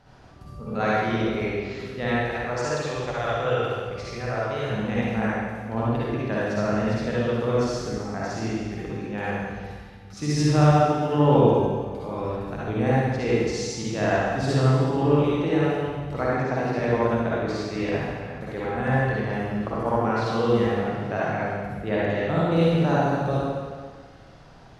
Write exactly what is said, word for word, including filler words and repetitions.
Lagi, oke. Yang rasa cukup comfortable, teksturnya rapi dan enak. Mohon kritik dan sarannya jika ada terus. Terima kasih kritiknya. Shizuha Fukuro, oh, lagunya C tiga. Shizuha Fukuro itu yang terakhir kali saya bawakan ke Agus ya. Bagaimana dengan performa solonya kita akan lihat ya. Oke, kita